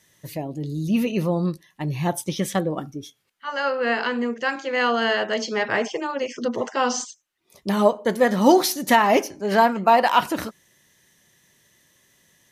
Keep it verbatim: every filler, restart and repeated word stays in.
Velde. Lieve Yvonne, een herzliches Hallo aan dich. Hallo uh, Anouk, dankjewel uh, dat je me hebt uitgenodigd voor de podcast. Nou, dat werd hoogste tijd. Daar zijn we beide achter gekomen.